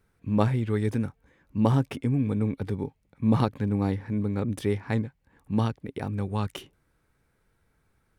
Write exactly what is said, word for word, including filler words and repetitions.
ꯃꯍꯩꯔꯣꯏ ꯑꯗꯨꯅ ꯃꯍꯥꯛꯀꯤ ꯏꯃꯨꯡ-ꯃꯅꯨꯡ ꯑꯗꯨꯕꯨ ꯃꯍꯥꯛꯅ ꯅꯨꯡꯉꯥꯏꯍꯟꯕ ꯉꯝꯗ꯭ꯔꯦ ꯍꯥꯏꯅ ꯃꯍꯥꯛꯅ ꯌꯥꯝꯅ ꯋꯥꯈꯤ꯫